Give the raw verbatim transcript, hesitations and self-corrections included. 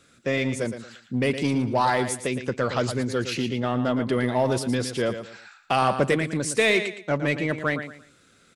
things and making wives think that their husbands are cheating on them and doing all this mischief. Uh, but they make the mistake of making a prank